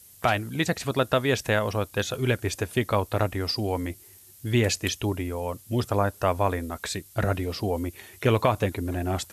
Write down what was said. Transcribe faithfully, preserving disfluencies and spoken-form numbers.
päin. Lisäksi voit laittaa viestejä osoitteessa yle piste fi kautta Radio Suomi viestistudioon. Muista laittaa valinnaksi Radio Suomi kello kaksikymmentä asti.